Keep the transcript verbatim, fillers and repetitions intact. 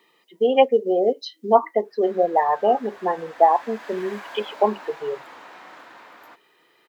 Weder gewillt, noch dazu in der Lage, mit meinen Daten vernünftig umzugehen.